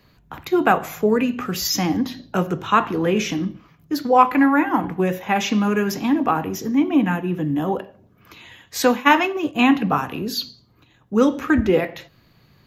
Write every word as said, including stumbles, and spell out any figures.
Up to about forty percent of the population is walking around with Hashimoto's antibodies, and they may not even know it. So having the antibodies will predict